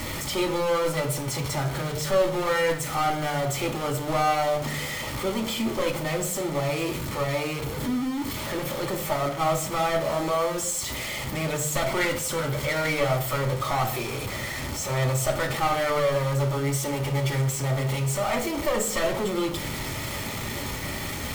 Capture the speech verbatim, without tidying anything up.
tables and some tic-tac-toe boards on the table as well. Really cute, like nice and white, bright, mm-hmm. kind of like a farmhouse vibe almost. And they have a separate sort of area for the coffee. So I had a separate counter where there was a barista making the drinks and everything. So I think the aesthetic was really cute.